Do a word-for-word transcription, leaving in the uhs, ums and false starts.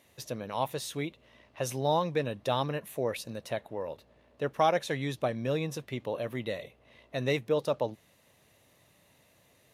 system and Office Suite has long been a dominant force in the tech world. Their products are used by millions of people every day, and they've built up a